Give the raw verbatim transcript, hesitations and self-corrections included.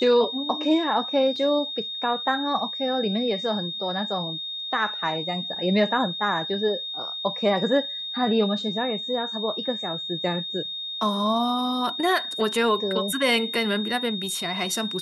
就 OK 啊 OK 就比高档哦 OK 哦，里面也是有很多那种大牌这样子啊，也没有到很大，就是呃 OK 啊，可是它离我们学校也是要差不多一个小时这样子。哦，那我觉得我我这对边跟你们比那边比起来还算不